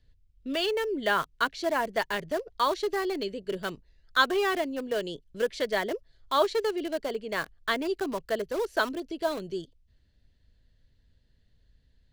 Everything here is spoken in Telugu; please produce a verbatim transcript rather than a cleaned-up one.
మేనమ్ లా అక్షరార్థ అర్థం ఔషధాల నిధి గృహం, అభయారణ్యంలోని వృక్షజాలం ఔషధ విలువ కలిగిన అనేక మొక్కలతో సమృద్ధిగా ఉంది.